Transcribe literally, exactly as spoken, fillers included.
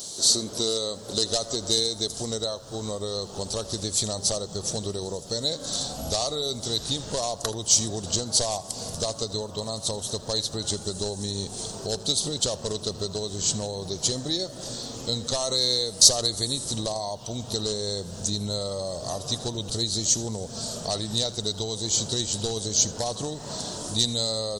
Sunt legate de depunerea cu unor contracte de finanțare pe fonduri europene, dar între timp a apărut și urgența dată de ordonanța o sută paisprezece pe două mii optsprezece, apărută pe douăzeci și nouă decembrie, în care s-a revenit la punctele din articolul treizeci și unu, aliniatele douăzeci și trei și douăzeci și patru din